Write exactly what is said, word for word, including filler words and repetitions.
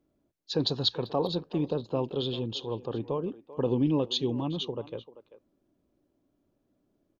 Sense descartar les activitats d'altres agents sobre el territori, predomina l'acció humana sobre aquest.